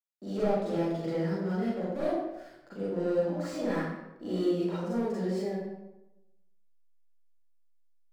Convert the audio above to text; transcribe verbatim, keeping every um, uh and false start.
이력 이야기를 한번 해보고, 그리고 혹시나 이 방송 들으시는